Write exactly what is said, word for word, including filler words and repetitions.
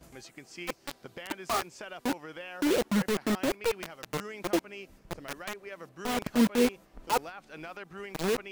As you can see, the band is getting set up over there. Right behind me, we have a brewing company. To my right, we have a brewing company. To the left, another brewing company.